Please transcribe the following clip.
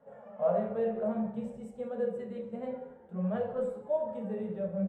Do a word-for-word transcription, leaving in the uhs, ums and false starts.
और एक बार हम किस चीज की मदद से देखते हैं? थ्रू माइक्रोस्कोप के जरिए जब हम